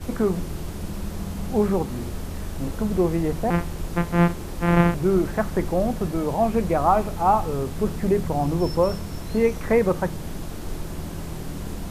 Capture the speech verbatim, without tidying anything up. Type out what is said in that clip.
c'est que aujourd'hui, ce que vous devriez faire, de faire ses comptes, de ranger le garage à euh, postuler pour un nouveau poste qui est créer votre activité.